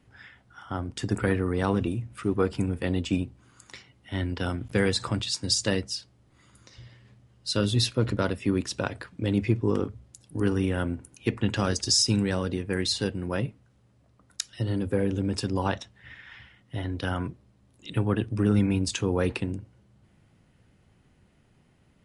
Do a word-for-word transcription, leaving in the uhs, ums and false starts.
um, to the greater reality through working with energy and um, various consciousness states. So as we spoke about a few weeks back, many people are really um, hypnotized to seeing reality a very certain way and in a very limited light. And um, you know what it really means to awaken